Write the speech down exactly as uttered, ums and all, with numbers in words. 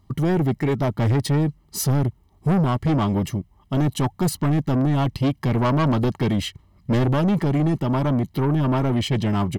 Footwear વિક્રેતા કહે છે, સર, હું માફી માંગુ છું અને ચોક્કસપણે તમને આ ઠીક કરવામાં મદદ કરીશ. મહેરબાની કરીને તમારા મિત્રોને અમારા વિશે જણાવજો.